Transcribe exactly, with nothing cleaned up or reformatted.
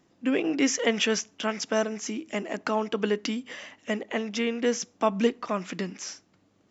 Doing this ensures transparency and accountability and engenders public confidence.